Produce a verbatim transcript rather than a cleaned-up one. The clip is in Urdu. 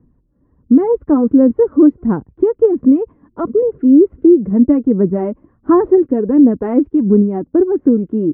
میں اس کاؤنسلر سے خوش تھا کیونکہ اس نے اپنی فیس فی گھنٹہ کے بجائے حاصل کردہ نتائج کی بنیاد پر وصول کی۔